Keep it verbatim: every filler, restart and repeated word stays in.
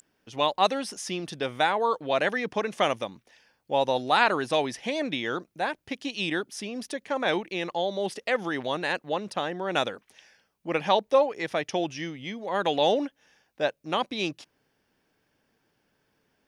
while others seem to devour whatever you put in front of them. While the latter is always handier, that picky eater seems to come out in almost everyone at one time or another. Would it help, though, if I told you you aren't alone? That not being